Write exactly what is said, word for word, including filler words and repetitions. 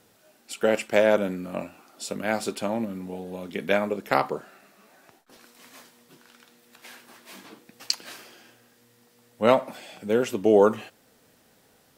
scratch pad and uh, some acetone, and we'll uh, get down to the copper. Well, there's the board.